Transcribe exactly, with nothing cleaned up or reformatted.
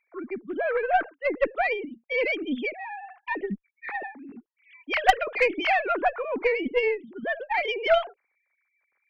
Porque pues la verdad este país era indígena. Y el dato cristiano, o sea, como que dices, o sea, hay indios